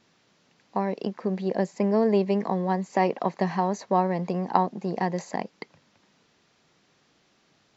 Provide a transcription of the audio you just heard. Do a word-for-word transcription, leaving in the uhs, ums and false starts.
or IT could be A single living on one side of the house while renting out the other side